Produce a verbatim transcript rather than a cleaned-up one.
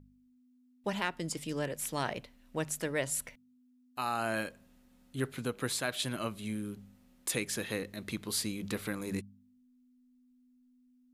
What happens if you let it slide? What's the risk? Uh, your the perception of you takes a hit and people see you differently.